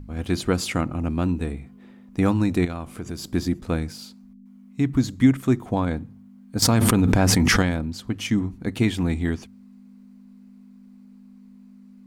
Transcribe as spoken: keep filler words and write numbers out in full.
at his restaurant on a Monday, the only day off for this busy place. It was beautifully quiet, aside from the passing trams, which you occasionally hear through.